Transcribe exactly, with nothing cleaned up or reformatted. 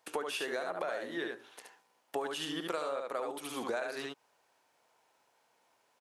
pode chegar na Bahia, pode ir para outros lugares.